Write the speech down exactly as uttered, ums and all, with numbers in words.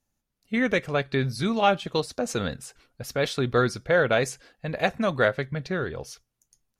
Here they collected zoological specimens, especially birds of paradise, and ethnographic materials.